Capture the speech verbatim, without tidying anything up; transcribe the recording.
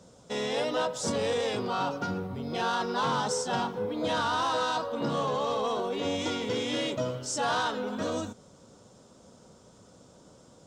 Ένα ψέμα, μια ανάσα, μια πνοή, σαν λουλούδι.